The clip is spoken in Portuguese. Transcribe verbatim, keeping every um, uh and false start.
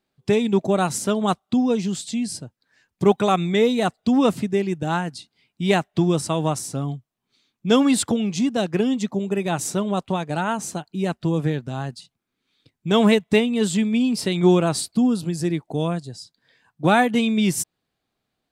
Tenho no coração a tua justiça, proclamei a tua fidelidade e a tua salvação. Não escondi da grande congregação a tua graça e a tua verdade. Não retenhas de mim, Senhor, as tuas misericórdias. Guardem-me